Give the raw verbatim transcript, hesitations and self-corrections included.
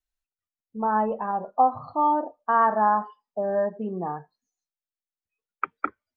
Mae ar ochr arall y ddinas.